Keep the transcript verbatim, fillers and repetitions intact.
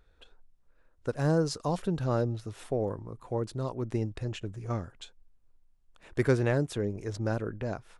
that as oftentimes the form accords not with the intention of the art, because in answering is matter deaf,